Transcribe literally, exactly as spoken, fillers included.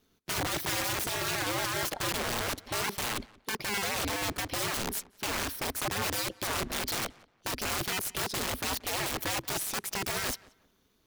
You can even schedule your first period for up to sixty days.